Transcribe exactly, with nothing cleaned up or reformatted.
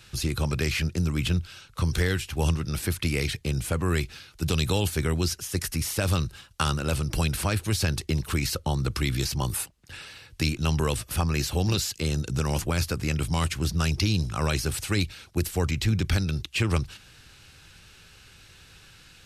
See accommodation in the region compared to one hundred fifty-eight in February. The Donegal figure was sixty-seven, an eleven point five percent increase on the previous month. The number of families homeless in the northwest at the end of March was nineteen, a rise of three, with forty-two dependent children.